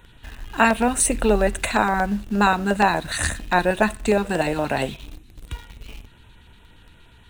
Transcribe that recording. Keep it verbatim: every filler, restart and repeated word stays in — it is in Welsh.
Aros i glywed cân mam y ferch ar y radio fyddai orau.